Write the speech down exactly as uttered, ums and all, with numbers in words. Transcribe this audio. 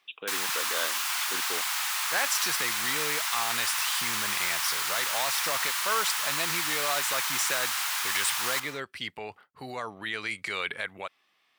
Just played against that guy. It's pretty cool. That's just a really honest human answer, right? Awestruck at first, and then he realized, like he said, they're just regular people who are really good at what